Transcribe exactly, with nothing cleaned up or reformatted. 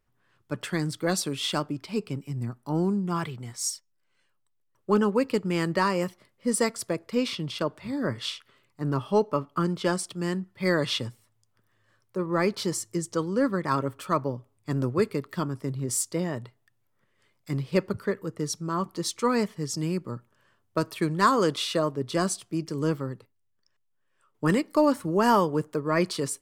but transgressors shall be taken in their own naughtiness. When a wicked man dieth, his expectation shall perish, and the hope of unjust men perisheth. The righteous is delivered out of trouble, and the wicked cometh in his stead. An hypocrite with his mouth destroyeth his neighbor, but through knowledge shall the just be delivered. When it goeth well with the righteous,